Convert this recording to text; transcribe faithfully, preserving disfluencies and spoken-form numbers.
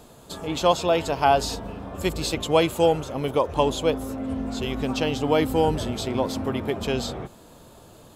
Each oscillator has fifty-six waveforms, and we've got pulse width, so you can change the waveforms and you see lots of pretty pictures.